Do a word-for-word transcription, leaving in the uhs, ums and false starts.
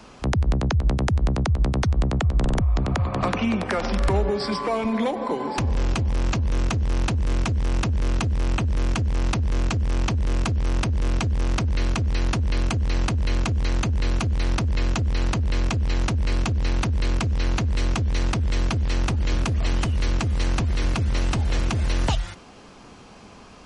Aquí casi todos están locos.